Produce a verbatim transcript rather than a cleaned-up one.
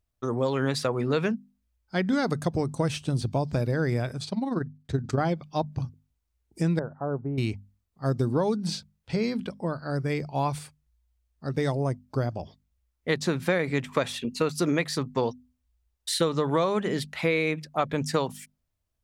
the wilderness that we live in. I do have a couple of questions about that area. If someone were to drive up in their R V, are the roads paved or are they off? Are they all like gravel? It's a very good question. So it's a mix of both. So the road is paved up until